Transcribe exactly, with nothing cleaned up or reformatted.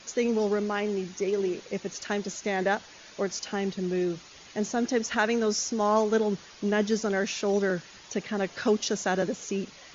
thing will remind me daily if it's time to stand up or it's time to move. And sometimes having those small little nudges on our shoulder to kind of coach us out of the seat